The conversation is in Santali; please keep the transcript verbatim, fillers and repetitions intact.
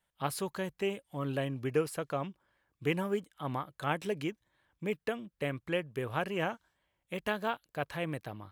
ᱟᱥᱳᱠᱟᱭᱛᱮ, ᱚᱱᱞᱟᱭᱤᱱ ᱵᱤᱰᱟᱹᱣ ᱥᱟᱠᱟᱢ ᱵᱮᱱᱟᱣᱤᱡ ᱟᱢᱟᱜ ᱠᱟᱨᱰ ᱞᱟᱹᱜᱤᱫ ᱢᱤᱫᱴᱟᱝ ᱴᱮᱢᱯᱞᱮᱴ ᱵᱮᱣᱦᱟᱨ ᱨᱮᱭᱟᱜ ᱮᱴᱟᱜᱟᱜ ᱠᱟᱛᱷᱟᱭ ᱢᱮᱛᱟᱢᱟ ᱾